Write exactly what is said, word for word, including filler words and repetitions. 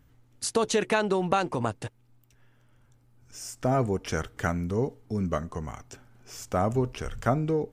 Sto cercando un bancomat. Stavo cercando un bancomat. Stavo cercando